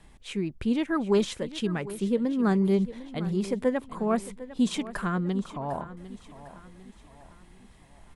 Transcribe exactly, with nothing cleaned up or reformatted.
She repeated her wish that she might see him in London, and he said that of course he should come and call.